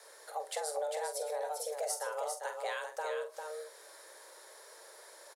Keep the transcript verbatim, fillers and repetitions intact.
občas v nominacích na dvacítce stával, tak já tam, tam